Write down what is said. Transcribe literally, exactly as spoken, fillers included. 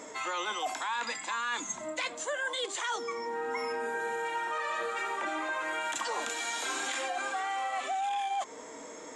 For a little private time? That critter needs help!